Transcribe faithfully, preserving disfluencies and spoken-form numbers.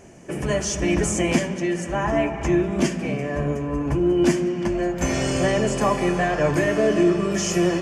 The flesh made of sand just like Dugan. Plan is talking about a revolution.